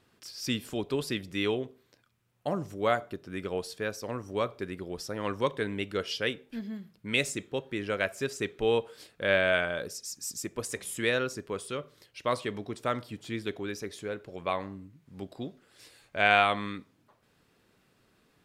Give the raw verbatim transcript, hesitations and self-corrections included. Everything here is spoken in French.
ces photos, ces vidéos, on le voit que tu as des grosses fesses, on le voit que tu as des gros seins, on le voit que tu as une méga shape, mm-hmm. mais c'est pas péjoratif, c'est pas, euh, c'est pas sexuel, c'est pas ça. Je pense qu'il y a beaucoup de femmes qui utilisent le côté sexuel pour vendre beaucoup. Euh,